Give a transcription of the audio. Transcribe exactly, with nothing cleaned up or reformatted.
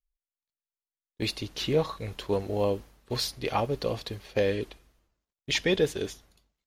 Durch die Kirchturmuhr wussten die Arbeiter auf dem Feld, wie spät es ist.